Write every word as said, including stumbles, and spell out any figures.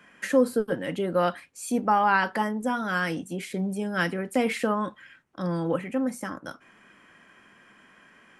受损的这个细胞啊、肝脏啊以及神经啊，就是再生。嗯，我是这么想的。